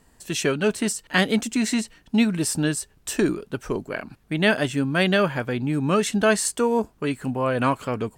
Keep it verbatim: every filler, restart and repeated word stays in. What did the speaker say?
The show notice and introduces new listeners to the programme. We now, as you may know, have a new merchandise store where you can buy an Archive Log